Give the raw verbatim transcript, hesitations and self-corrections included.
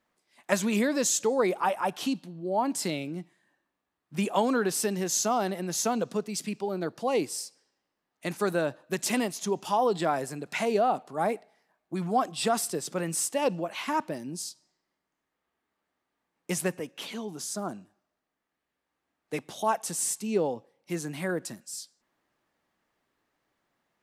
As we hear this story, I, I keep wanting the owner to send his son and the son to put these people in their place and for the, the tenants to apologize and to pay up, right? We want justice, but instead what happens is that they kill the son. They plot to steal his inheritance.